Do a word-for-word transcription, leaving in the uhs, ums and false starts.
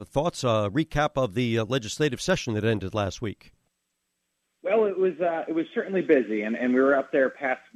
thoughts, uh, recap of the uh, legislative session that ended last week. Well, it was uh, it was certainly busy, and, and we were up there past